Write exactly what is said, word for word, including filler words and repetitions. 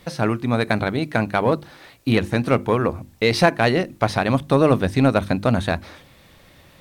al último de Can Rabí, Can Cabot y el centro del pueblo. Esa calle pasaremos todos los vecinos de Argentona, o sea,